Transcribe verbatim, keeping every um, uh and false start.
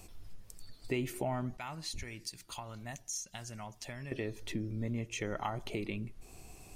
They form balustrades of colonnettes as an alternative to miniature arcading.